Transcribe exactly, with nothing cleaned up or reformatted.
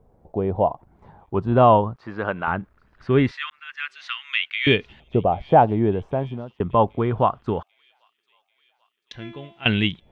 规划。我知道其实很难，所以希望大家至少每个月就把下个月的三十秒简报规划做好。成功案例